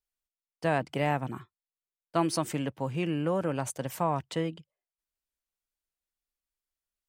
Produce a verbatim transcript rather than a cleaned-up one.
Dödgrävarna. De som fyllde på hyllor och lastade fartyg.